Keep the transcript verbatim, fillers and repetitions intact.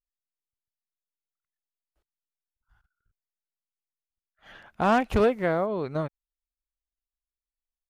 Ah, que legal. Não,